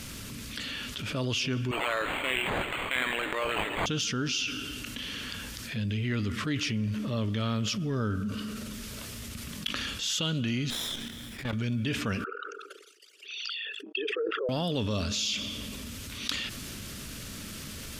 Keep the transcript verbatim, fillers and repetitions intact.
to fellowship with our faith, family, brothers and sisters, and to hear the preaching of God's Word. Sundays have been different, different for all of us.